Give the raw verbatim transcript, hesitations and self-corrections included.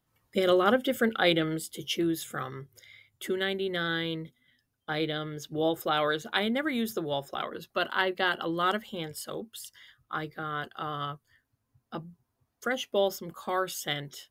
They had a lot of different items to choose from. two ninety-nine items, wallflowers. I had never used the wallflowers, but I got a lot of hand soaps. I got uh, a fresh balsam car scent